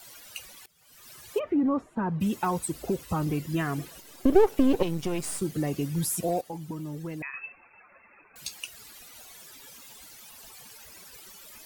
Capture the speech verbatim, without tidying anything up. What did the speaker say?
If you no sabi how to cook pounded yam, you no fit enjoy soup like egusi or ogbono wella.